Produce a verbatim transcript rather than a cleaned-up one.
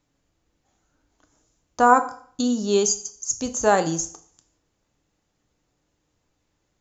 так и есть специалист